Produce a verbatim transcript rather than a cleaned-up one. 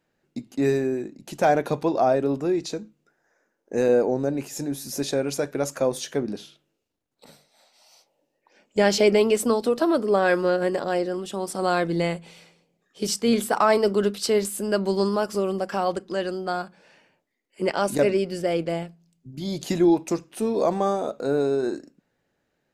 İki, e, iki tane couple ayrıldığı için e, onların ikisini üst üste çağırırsak biraz kaos çıkabilir. Ya şey dengesini oturtamadılar mı? Hani ayrılmış olsalar bile hiç değilse aynı grup içerisinde bulunmak zorunda kaldıklarında hani Ya asgari düzeyde. bir ikili oturttu ama